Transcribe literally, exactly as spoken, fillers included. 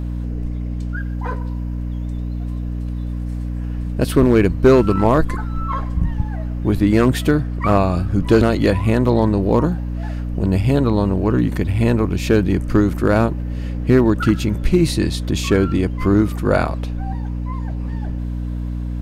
That's one way to build a mark with a youngster uh, who does not yet handle on the water. When they handle on the water, you could handle to show the approved route. Here we're teaching pieces to show the approved route.